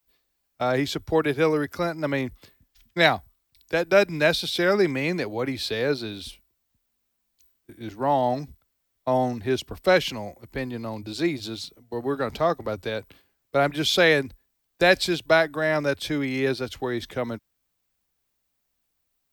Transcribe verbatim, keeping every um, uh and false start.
Uh, he supported Hillary Clinton. I mean, now, that doesn't necessarily mean that what he says is is wrong on his professional opinion on diseases, but we're going to talk about that. But I'm just saying that's his background. That's who he is. That's where he's coming.